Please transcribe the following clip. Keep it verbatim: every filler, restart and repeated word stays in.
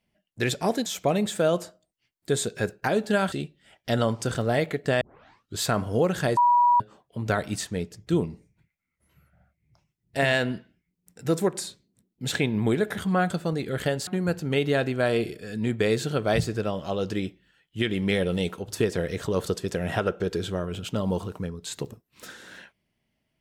Er is altijd een spanningsveld tussen het uitdragen en dan tegelijkertijd de saamhorigheid om daar iets mee te doen. En dat wordt misschien moeilijker gemaakt van die urgentie. Nu met de media die wij uh, nu bezigen. Wij zitten dan alle drie, jullie meer dan ik, op Twitter. Ik geloof dat Twitter een helleput is waar we zo snel mogelijk mee moeten stoppen.